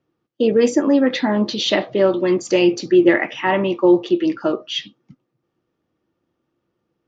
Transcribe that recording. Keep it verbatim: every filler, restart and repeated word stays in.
He recently returned to Sheffield Wednesday to be their academy goalkeeping coach.